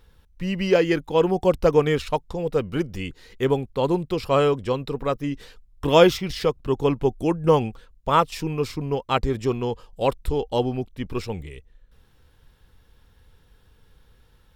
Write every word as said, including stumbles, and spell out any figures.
পিবিআইয়ের কর্মকর্তাগণের সক্ষমতা বৃদ্ধি এবং তদন্ত সহায়ক যন্ত্রপাতি ক্রয় শীর্ষক প্রকল্প কোড নং পাঁচ শূন্য শূন্য আটের জন্য অর্থ অবমুক্তি প্রসঙ্গে